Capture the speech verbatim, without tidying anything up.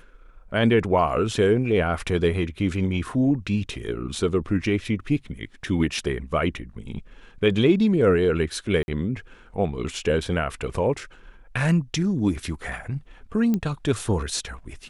And it was only after they had given me full details of a projected picnic to which they invited me that Lady Muriel exclaimed, almost as an afterthought, "And do, if you can, bring Doctor Forrester with